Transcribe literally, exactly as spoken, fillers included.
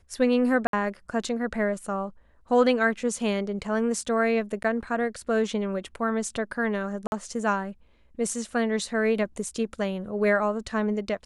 swinging her bag, clutching her parasol, holding Archer's hand and telling the story of the gunpowder explosion in which poor Mister Curnow had lost his eye, Missus Flanders hurried up the steep lane, aware all the time in the depths